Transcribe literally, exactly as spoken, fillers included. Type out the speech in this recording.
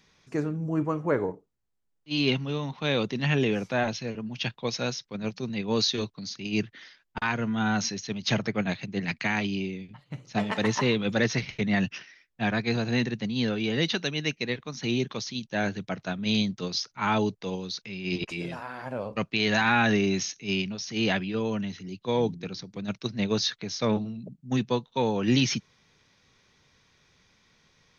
Es que es un muy buen juego. Sí, es muy buen juego. Tienes la libertad de hacer muchas cosas, poner tus negocios, conseguir armas, este, mecharte con la gente en la calle. O sea, me parece, me parece genial. La verdad que es bastante entretenido. Y el hecho también de querer conseguir cositas, departamentos, autos, eh, Claro. propiedades, eh, no sé, aviones, helicópteros, o poner tus negocios que son muy poco lícitos